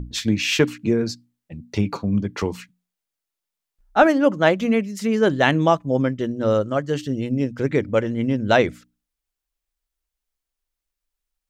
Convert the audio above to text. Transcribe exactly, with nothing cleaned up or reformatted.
actually shift gears and take home the trophy? I mean, look, nineteen eighty-three is a landmark moment in uh, not just in Indian cricket, but in Indian life.